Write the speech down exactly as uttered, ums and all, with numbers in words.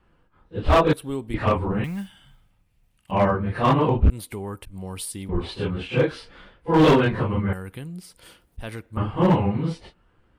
The topics we'll be covering are Mikano opens door to more C-word stimulus checks for low-income Americans, Patrick Mahomes